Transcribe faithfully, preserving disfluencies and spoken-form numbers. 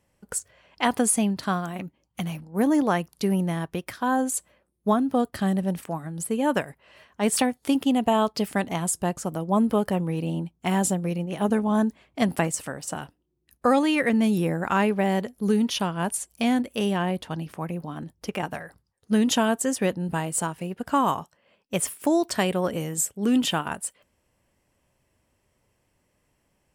at the same time. And I really like doing that because one book kind of informs the other. I start thinking about different aspects of the one book I'm reading as I'm reading the other one, and vice versa. Earlier in the year, I read Loonshots and A I twenty forty-one together. Loonshots is written by Safi Bahcall. Its full title is Loonshots.